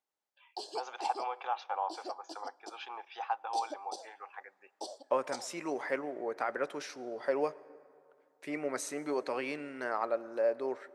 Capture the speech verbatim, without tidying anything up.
الناس بتحب مايكل عشان العاطفه بس مركزوش ان في حد هو اللي موجه له الحاجات دي. اه تمثيله حلو وتعبيرات وشه حلوه، في ممثلين بيبقوا طاغيين على الدور.